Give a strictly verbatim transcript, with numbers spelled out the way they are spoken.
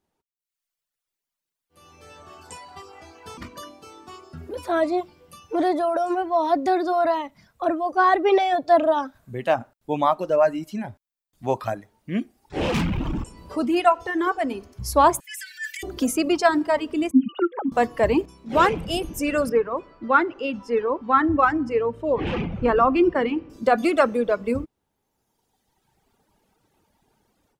मिताजी, मेरे जोड़ों में बहुत दर्द हो रहा है और बुखार भी नहीं उतर रहा। बेटा, वो माँ को दवा दी थी ना, वो खा ले। हुँ? खुद ही डॉक्टर ना बने, स्वास्थ्य संबंधित किसी भी जानकारी के लिए संपर्क करें one eight zero zero one eight zero one one zero four या लॉग इन करें डब्ल्यू डब्ल्यू डब्ल्यू